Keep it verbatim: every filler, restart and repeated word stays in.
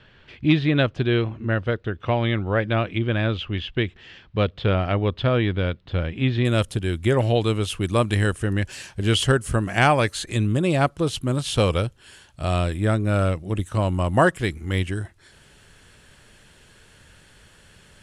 Easy enough to do. Matter of fact, they're calling in right now, even as we speak. But uh, I will tell you that uh, easy enough to do. Get a hold of us. We'd love to hear from you. I just heard from Alex in Minneapolis, Minnesota, uh, young, uh, what do you call him, uh, marketing major.